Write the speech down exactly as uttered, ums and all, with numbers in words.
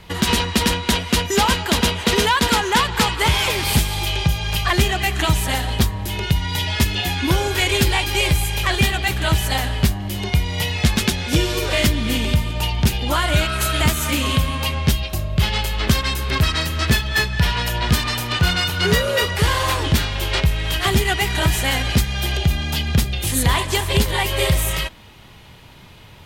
Loco, loco, loco, dance a little bit closer. Move it in like this, a little bit closer. You and me, what ecstasy. Ooh, come a little bit closer. Slide your feet like this.